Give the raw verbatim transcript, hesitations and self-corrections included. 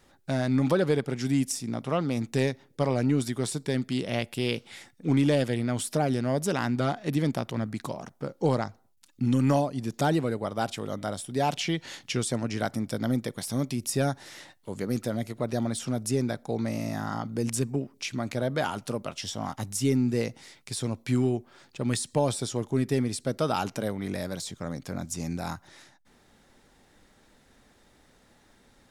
Eh, non voglio avere pregiudizi naturalmente, però la news di questi tempi è che Unilever in Australia e Nuova Zelanda è diventata una B Corp. Ora, non ho i dettagli, voglio guardarci, voglio andare a studiarci, ce lo siamo girati internamente questa notizia. Ovviamente non è che guardiamo nessuna azienda come a Belzebù, ci mancherebbe altro, però ci sono aziende che sono più, diciamo, esposte su alcuni temi rispetto ad altre. Unilever sicuramente è un'azienda